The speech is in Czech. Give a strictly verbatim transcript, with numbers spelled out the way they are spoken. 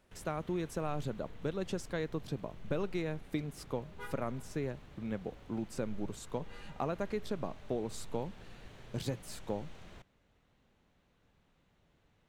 Států je celá řada. Vedle Česka je to třeba Belgie, Finsko, Francie nebo Lucembursko, ale taky třeba Polsko, Řecko,